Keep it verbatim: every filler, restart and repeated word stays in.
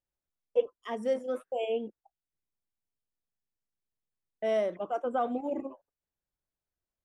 Às vezes você tem é, batatas ao murro.